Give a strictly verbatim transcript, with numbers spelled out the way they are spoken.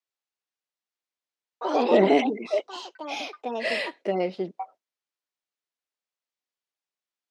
对，对，是